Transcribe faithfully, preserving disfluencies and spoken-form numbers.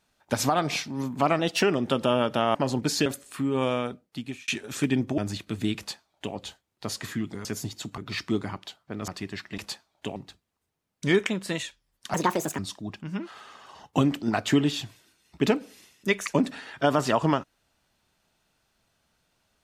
das war dann war dann echt schön und da da da hat man so ein bisschen für die für den Boden sich bewegt dort. Das Gefühl, das ist jetzt nicht super Gespür gehabt, wenn das pathetisch klingt dort. Nö, klingt's nicht. Also dafür ist das ganz gut. Mhm. Und natürlich, bitte? Nix. Und äh, was ich auch immer